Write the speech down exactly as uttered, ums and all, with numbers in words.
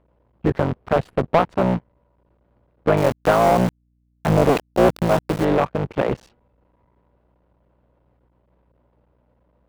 you can press the button, bring it down, and it will automatically lock in place.